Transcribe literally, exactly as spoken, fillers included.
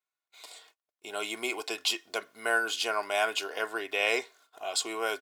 You know, you meet with the the Mariners general manager every day. Uh, so we would have